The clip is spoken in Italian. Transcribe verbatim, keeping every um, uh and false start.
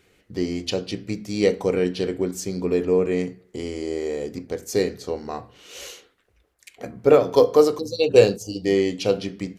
di ChatGPT e correggere quel singolo errore eh, di per sé, insomma. Eh, Però co- cosa, cosa ne pensi di ChatGPT?